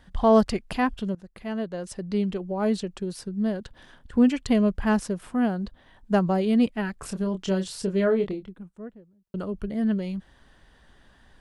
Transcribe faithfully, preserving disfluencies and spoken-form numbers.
The politic captain of the candidates had deemed it wiser to submit to entertain a passive friend than by any acts of ill-judged severity to convert him into an open enemy.